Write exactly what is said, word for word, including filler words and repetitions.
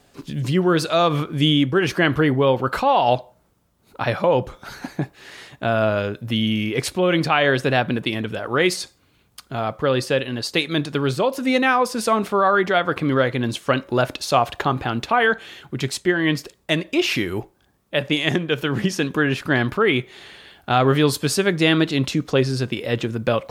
viewers of the British Grand Prix will recall, I hope, uh, the exploding tires that happened at the end of that race. Uh, Pirelli said in a statement, the results of the analysis on Ferrari driver Kimi Räikkönen's front left soft compound tire, which experienced an issue at the end of the recent British Grand Prix, uh, reveals specific damage in two places at the edge of the belt